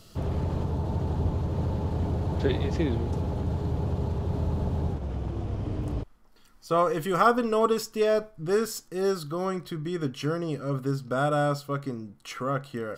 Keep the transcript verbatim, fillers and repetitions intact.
So if you haven't noticed yet, this is going to be the journey of this badass fucking truck here.